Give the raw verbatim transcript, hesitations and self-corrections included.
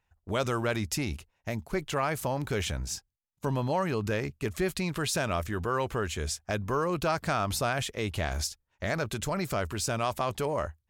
weather-ready teak, and quick-dry foam cushions. For Memorial Day, get fifteen percent off your Burrow purchase at burrow dot com slash acast and up to twenty-five percent off outdoor.